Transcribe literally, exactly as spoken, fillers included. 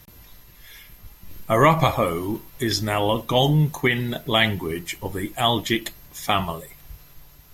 Arapaho is an Algonquin language of the Algic family.